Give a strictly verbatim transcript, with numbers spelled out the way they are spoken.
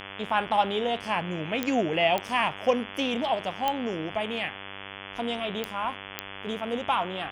มีฟันตอนนี้เลยค่ะหนูไม่อยู่แล้วค่ะคนจีนเพิ่งออกจากห้องหนูไปเนี่ยทำยังไงดีคะดีฟันได้หรือเปล่าเนี่ย